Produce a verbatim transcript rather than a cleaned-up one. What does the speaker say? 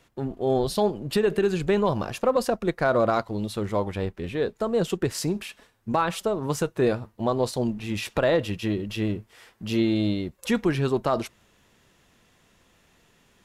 um, um, são diretrizes bem normais. Para você aplicar oráculo no seu jogo de R P G, também é super simples. Basta você ter uma noção de spread, de, de, de tipos de resultados